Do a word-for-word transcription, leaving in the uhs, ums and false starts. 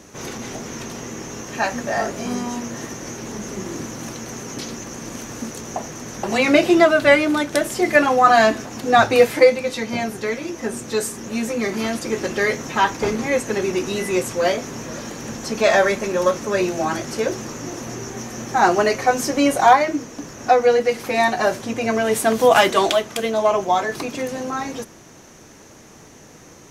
Pack that in. When you're making a vivarium like this, you're going to want to not be afraid to get your hands dirty, because just using your hands to get the dirt packed in here is going to be the easiest way to get everything to look the way you want it to. Uh, when it comes to these, I'm a really big fan of keeping them really simple. I don't like putting a lot of water features in mine. Just